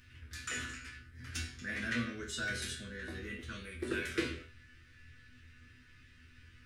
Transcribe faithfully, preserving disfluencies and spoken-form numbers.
Man, I don't know which size this one is. They didn't tell me exactly.